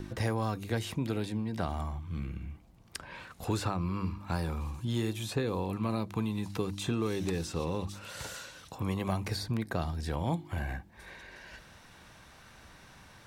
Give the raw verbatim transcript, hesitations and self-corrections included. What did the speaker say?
대화하기가 힘들어집니다. 음. 고삼, 아유, 이해해 주세요. 얼마나 본인이 또 진로에 대해서 고민이 많겠습니까? 그죠? 네.